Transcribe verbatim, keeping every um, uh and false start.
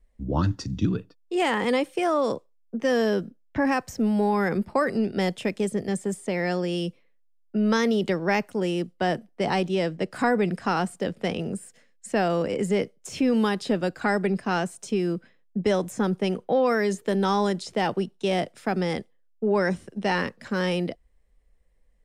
want to do it. Yeah. And I feel the perhaps more important metric isn't necessarily money directly, but the idea of the carbon cost of things. So is it too much of a carbon cost to build something, or is the knowledge that we get from it worth that kind